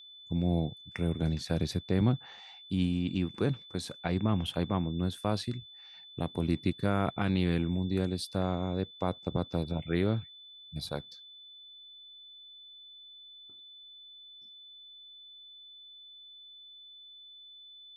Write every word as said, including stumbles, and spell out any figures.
cómo reorganizar ese tema. Y, y bueno, pues ahí vamos, ahí vamos, no es fácil. La política a nivel mundial está de pata, patas arriba. Exacto.